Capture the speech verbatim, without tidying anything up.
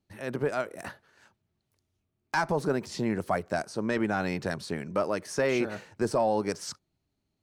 Apple's going to continue to fight that, so maybe not anytime soon. But like, say sure. this all gets